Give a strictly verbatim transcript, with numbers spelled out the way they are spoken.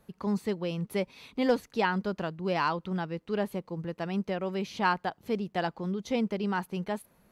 conseguenze. Nello schianto tra due auto una vettura si è completamente rovesciata, ferita la conducente rimasta incastrata